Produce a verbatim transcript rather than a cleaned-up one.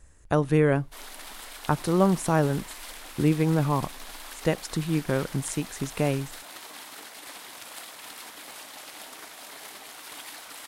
Elvira, after long silence, leaving the heart, steps to Hugo and seeks his gaze.